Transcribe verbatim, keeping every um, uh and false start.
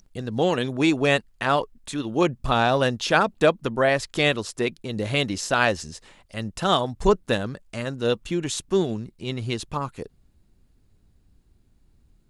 In the morning, we went out to the wood pile and chopped up the brass candlestick into handy sizes, and Tom put them and the pewter spoon in his pocket.